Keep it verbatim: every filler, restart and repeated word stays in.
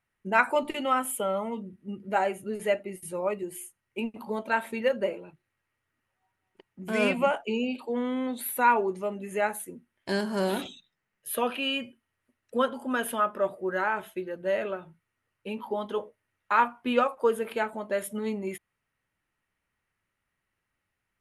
Na continuação das, dos episódios, encontra a filha dela, viva ah. e com saúde, vamos dizer assim. Uhum. Só que, quando começam a procurar a filha dela, encontram a pior coisa que acontece no início.